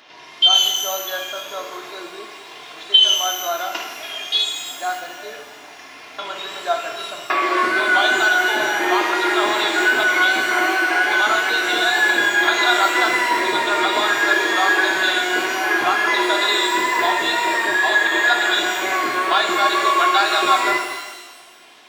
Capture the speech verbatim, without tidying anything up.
गांधी चौक जनता चौक होते हुए स्टेशन मार्ग द्वारा जा करके मंदिर में जा करके संपूर्ण बाईस तारीख को बापू होने हमारा उद्देश्य है भगवान बाईस तारीख को भंडारा